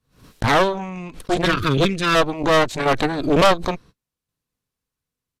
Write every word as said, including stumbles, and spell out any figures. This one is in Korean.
다음 그림자분과 진행할 때는 음악은